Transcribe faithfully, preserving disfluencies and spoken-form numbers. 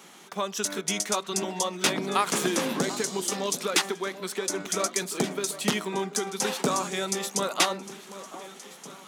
Punches, Kreditkarte, Nummern, Längen achtzig. Breaktape muss zum Ausgleich der Wackness Geld in Plugins investieren und könnte sich daher nicht mal an